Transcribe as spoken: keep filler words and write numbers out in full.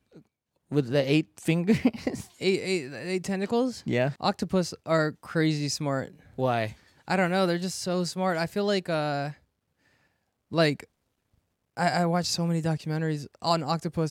with the eight fingers. eight, eight, eight tentacles? Yeah. Octopus are crazy smart. Why? I don't know. They're just so smart. I feel like, uh, like, I, I watched so many documentaries on octopus.